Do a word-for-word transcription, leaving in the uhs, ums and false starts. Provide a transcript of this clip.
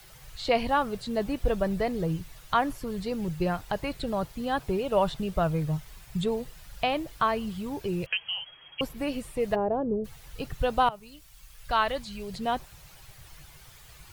ਸ਼ਹਿਰਾਂ ਵਿੱਚ ਨਦੀ ਪ੍ਰਬੰਧਨ ਲਈ ਅਣਸੁਲਝੇ ਮੁੱਦਿਆਂ ਅਤੇ ਚੁਣੌਤੀਆਂ ਤੇ ਰੌਸ਼ਨੀ ਪਾਵੇਗਾ, ਜੋ ਐੱਨ ਆਈ ਯੂ ਏ ਉਸ ਦੇ ਹਿੱਸੇਦਾਰਾਂ ਨੂੰ ਇੱਕ ਪ੍ਰਭਾਵੀ ਕਾਰਜ ਯੋਜਨਾ